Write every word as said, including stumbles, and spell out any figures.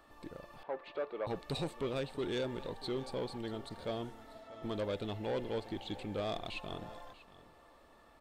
der Hauptstadt oder Hauptdorfbereich wohl eher, mit Auktionshaus und dem ganzen Kram. Wenn man da weiter nach Norden rausgeht, steht schon da Aschran.